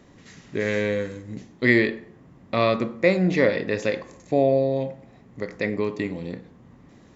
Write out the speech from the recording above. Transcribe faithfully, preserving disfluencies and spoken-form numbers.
then okay wait uh the bench right there's like four rectangle thing on it